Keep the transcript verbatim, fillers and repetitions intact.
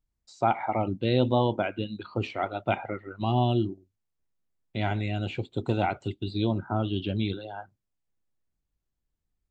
الصحراء البيضاء وبعدين بيخش على بحر الرمال. يعني أنا شفته كذا على التلفزيون، حاجة جميلة يعني.